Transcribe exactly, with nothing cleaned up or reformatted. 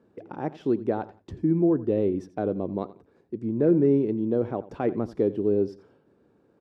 I actually got two more days out of my month. If you know me and you know how tight my schedule is,